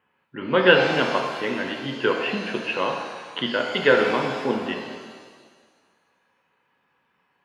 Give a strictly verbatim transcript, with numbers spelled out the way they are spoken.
Le magazine appartient à l'éditeur Shinchōsha, qui l'a également fondé.